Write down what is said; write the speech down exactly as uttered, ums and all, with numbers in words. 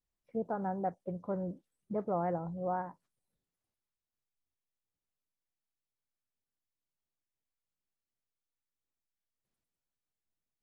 คือตอนนั้นแบบเป็นคนเรียบร้อยเหรอหรือว่า